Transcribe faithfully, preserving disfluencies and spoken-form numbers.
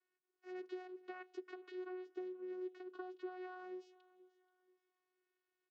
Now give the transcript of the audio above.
Again, back to computers, they really can close dry eyes.